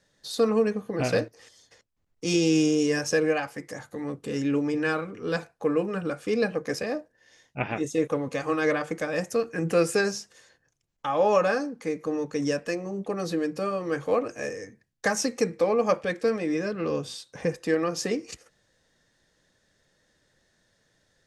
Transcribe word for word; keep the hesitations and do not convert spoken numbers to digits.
Son los únicos que me Claro. sé. Y hacer gráficas, como que iluminar las columnas, las filas, lo que sea. Y Ajá. decir, como que haz una gráfica de esto. Entonces, ahora que como que ya tengo un conocimiento mejor, eh, casi que todos los aspectos de mi vida los gestiono así.